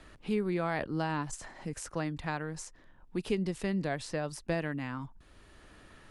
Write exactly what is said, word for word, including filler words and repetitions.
"Here we are at last," exclaimed Hatteras. "We can defend ourselves better now."